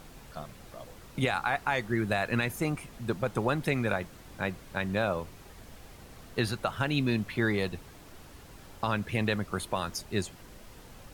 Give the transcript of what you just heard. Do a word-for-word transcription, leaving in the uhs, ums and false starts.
economy, probably. Yeah, I, I agree with that. And I think, the, but the one thing that I, I, I know is that the honeymoon period on pandemic response is